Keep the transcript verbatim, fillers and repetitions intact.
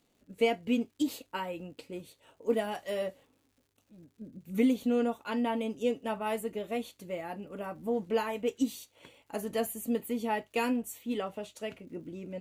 wer bin ich eigentlich? Oder äh, will ich nur noch anderen in irgendeiner Weise gerecht werden? Oder wo bleibe ich? Also das ist mit Sicherheit ganz viel auf der Strecke geblieben